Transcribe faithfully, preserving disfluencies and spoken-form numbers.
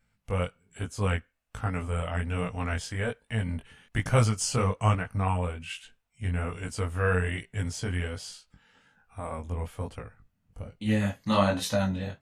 but it's like kind of the I know it when I see it. And because it's so unacknowledged, you know, it's a very insidious uh, little filter. But yeah, no, I understand, yeah.